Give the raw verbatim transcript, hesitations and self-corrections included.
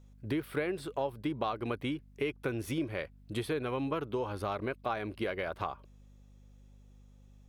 The friends of the Bagmati ایک تنظیم ہے جسے نومبر دو ہزار میں قائم کیا گیا تھا۔